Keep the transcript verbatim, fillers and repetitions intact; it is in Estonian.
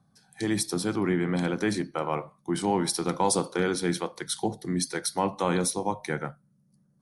Helistas eduriivimehele teisipäeval, kui soovis teda kaasata eelseisvateks kohtumisteks Malta ja Slovakkiaga.